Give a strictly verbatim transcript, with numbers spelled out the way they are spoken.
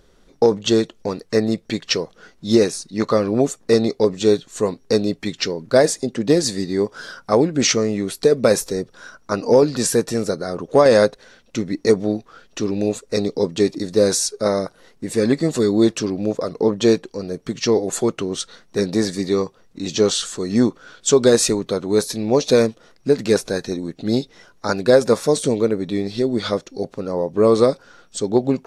object on any picture. Yes, you can remove any object from any picture. Guys, in today's video I will be showing you step by step and all the settings that are required to be able to remove any object. If there's uh if you're looking for a way to remove an object on a picture or photos, then this video is just for you. So guys, here without wasting much time, let's get started with me. And guys, the first thing we're going to be doing here, we have to open our browser. So Google